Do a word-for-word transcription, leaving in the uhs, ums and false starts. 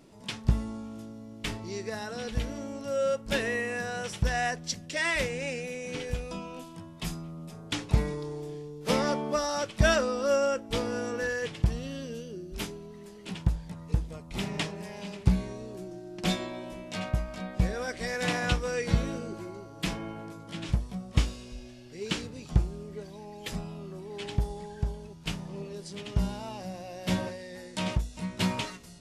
You gotta do the best that you can. But what good will it do if I can't have you? If I can't have you, baby, you don't know what it's like.